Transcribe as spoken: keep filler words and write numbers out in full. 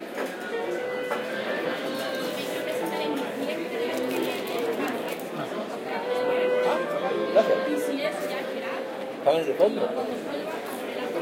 Gracias. ¿Pagan de fondo?